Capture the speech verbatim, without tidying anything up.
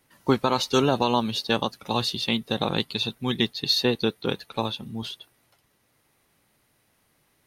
Kui pärast õlle valamist jäävad klaasi seintele väikesed mullid, siis seetõttu, et klaas on must.